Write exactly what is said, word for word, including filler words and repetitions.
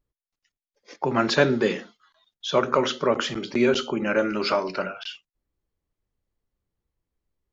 Comencem bé, sort que els pròxims dies cuinarem nosaltres.